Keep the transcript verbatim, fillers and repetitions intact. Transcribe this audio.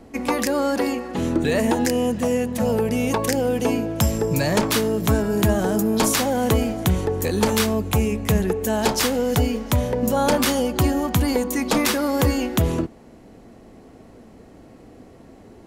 डोरी रहने दे थोड़ी थोड़ी, मैं तो घबरा हूँ सारी, कलियों की करता चोरी, बांधे क्यों प्रीत की डोरी।